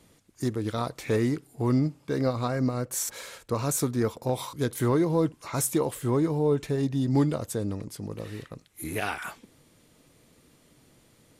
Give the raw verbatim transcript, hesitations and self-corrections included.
eben gerade hey und deiner Heimat, da hast du dir auch jetzt vorgeholt, hast dir auch vorgeholt, hey, die Mundartsendungen zu moderieren. Ja.